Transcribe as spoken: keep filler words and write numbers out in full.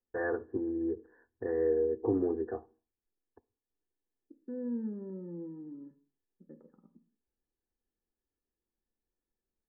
esperti eh, con musica. Mm, vediamo.